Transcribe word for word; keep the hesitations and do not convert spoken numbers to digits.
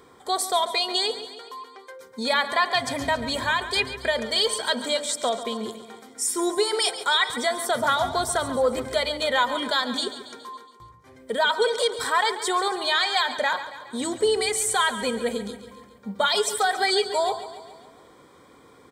को सौंपेंगे। यात्रा का झंडा बिहार के प्रदेश अध्यक्ष सौंपेंगे। सूबे में आठ जनसभाओं को संबोधित करेंगे राहुल गांधी। राहुल की भारत जोड़ो न्याय यात्रा यूपी में सात दिन रहेगी। बाईस फरवरी को